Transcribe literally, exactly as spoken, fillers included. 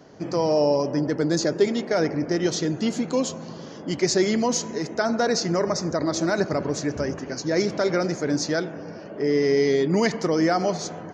De independencia técnica, de criterios científicos y que seguimos estándares y normas internacionales para producir estadísticas. Y ahí está el gran diferencial eh, nuestro, digamos,